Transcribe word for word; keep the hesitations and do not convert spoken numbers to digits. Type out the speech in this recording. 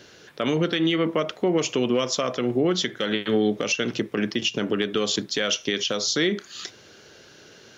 Таму гэта не выпадкова, што ў двадцатым годзе, калі у Лукашэнкі палітычна былі досыць цяжкія часы,